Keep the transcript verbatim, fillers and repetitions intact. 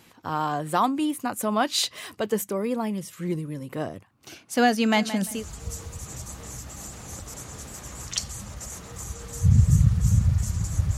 Uh, zombies, not so much, but the storyline is really, really good. So as you mentioned... Se-